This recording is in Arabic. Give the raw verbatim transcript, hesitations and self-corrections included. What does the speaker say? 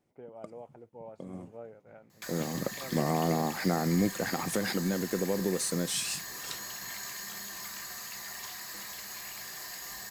تبقى اللي هو خليفه هو عشان صغير يعني. ما احنا عن ممكن احنا عارفين احنا بنعمل كده برضه بس ماشي.